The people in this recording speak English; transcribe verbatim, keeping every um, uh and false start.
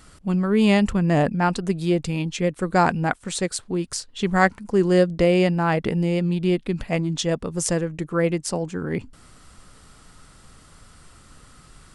When Marie Antoinette mounted the guillotine, she had forgotten that for six weeks she practically lived day and night in the immediate companionship of a set of degraded soldiery.